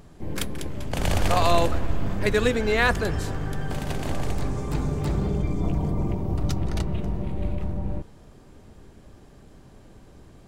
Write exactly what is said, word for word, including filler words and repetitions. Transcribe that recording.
Uh-oh. Hey, they're leaving the Athens.